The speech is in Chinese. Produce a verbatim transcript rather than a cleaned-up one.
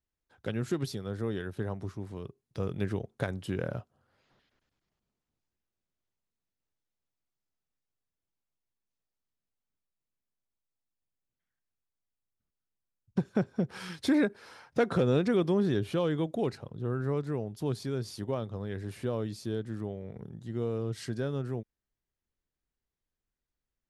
感觉睡不醒的时候也是非常不舒服的那种感觉啊。就是但可能这个东西也需要一个过程，就是说这种作息的习惯可能也是需要一些这种一个时间的这种。